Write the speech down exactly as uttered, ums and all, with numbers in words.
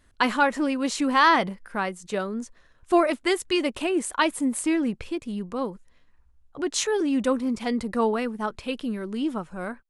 "I heartily wish you had," cries Jones, "for if this be the case, I sincerely pity you both. But surely you don't intend to go away without taking your leave of her?"